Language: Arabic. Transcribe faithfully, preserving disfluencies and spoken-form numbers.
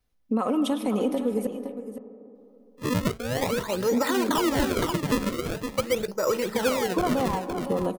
معقولة مش عارفة يعني ايه ضربة جزاء؟ حلو، بحاول اتعلم. بقول لك الكورة ضايعة والله.